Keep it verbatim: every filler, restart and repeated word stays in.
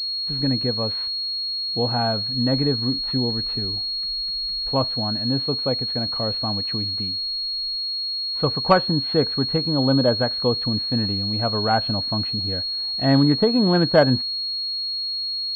This is going to give us, we'll have negative root two over two plus one, and this looks like it's going to correspond with choice D. So for question six, we're taking a limit as x goes to infinity, and we have a rational function here. And when you're taking limits at infinity,